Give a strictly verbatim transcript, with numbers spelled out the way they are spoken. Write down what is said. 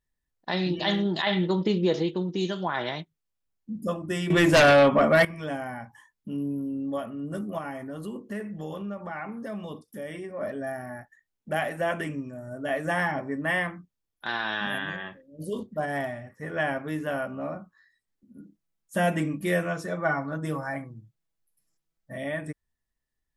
anh Ừ. anh anh công ty Việt hay công ty nước ngoài anh? Công ty bây giờ bọn anh là ừm, bọn nước ngoài nó rút hết vốn, nó bán cho một cái gọi là đại gia đình, ờ, đại gia ở Việt Nam. Đấy, À, nó rút về, thế là bây giờ nó gia đình kia nó sẽ vào nó điều hành. Thế